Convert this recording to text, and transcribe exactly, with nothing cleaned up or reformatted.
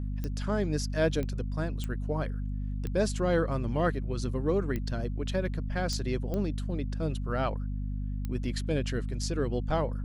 At the time this adjunct to the plant was required, the best dryer on the market was of a rotary type which had a capacity of only twenty tons per hour, with the expenditure of considerable power.